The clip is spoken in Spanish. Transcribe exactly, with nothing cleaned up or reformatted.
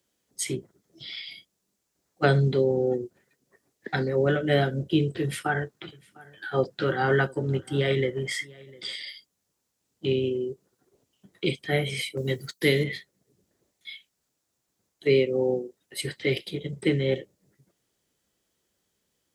Sí, cuando a mi abuelo le dan un quinto infarto, la doctora habla con mi tía y le dice, eh, esta decisión es de ustedes, pero si ustedes quieren tener